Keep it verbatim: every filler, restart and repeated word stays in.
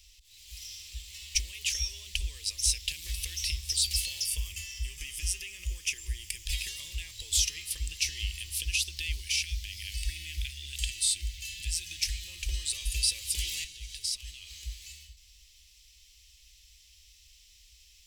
Join Travel and Tours on September thirteenth for some fall fun. You'll be visiting an orchard where you can pick your own apples straight from the tree and finish the day with shopping at Premium Outlet Tosu. Visit the Travel and Tours office at Fleet Landing to sign up.